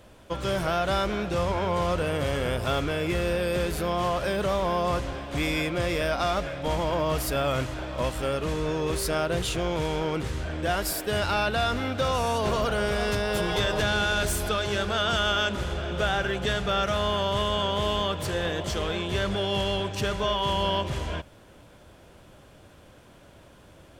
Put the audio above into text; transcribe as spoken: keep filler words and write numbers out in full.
حرم داره همه زائرات بیمه عباسن، آخر رو سرشون دست علم داره. توی دستای من برگ براته، چای موکبا